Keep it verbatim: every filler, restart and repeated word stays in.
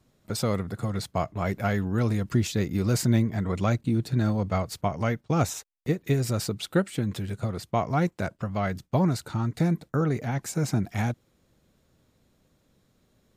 episode of Dakota Spotlight. I really appreciate you listening and would like you to know about Spotlight Plus. It is a subscription to Dakota Spotlight that provides bonus content, early access, and ad